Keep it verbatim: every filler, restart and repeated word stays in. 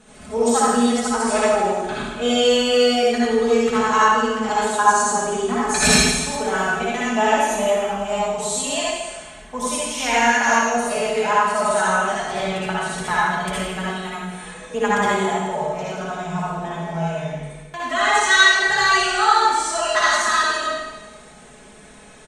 Kung sabihin na sa kasera ko, eh, natuloy ng aking alas-alas sa Sardinas. So, grabe na guys, meron ng pusit. Pusit siya, tapos ito yung aking sausawan at yan yung panasita na pinangalilan ko. Ito naman yung hapunan ko ngayon. Guys,